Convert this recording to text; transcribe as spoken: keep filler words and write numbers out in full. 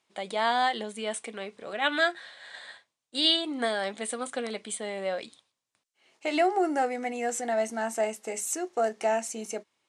tallada los días que no hay programa. Y nada, empecemos con el episodio de hoy. Hello mundo, bienvenidos una vez más a este su podcast Ciencia